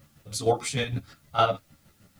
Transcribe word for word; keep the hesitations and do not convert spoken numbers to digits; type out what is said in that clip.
absorption. Uh,